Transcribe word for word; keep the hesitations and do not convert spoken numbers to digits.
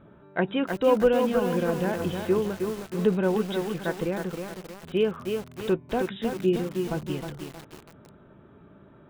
А тех, кто оборонял города и села в добровольческих отрядах, тех, кто также верил в победу.